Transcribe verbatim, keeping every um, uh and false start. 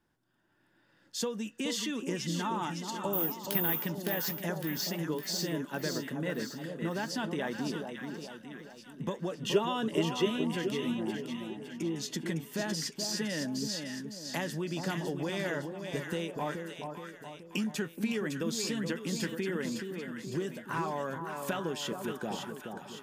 So the issue is not, oh, can I confess every single sin I've ever committed? No, that's not the idea. But what John and James are getting at is to confess sins as we become aware that they are interfering, those sins are interfering with our fellowship with God.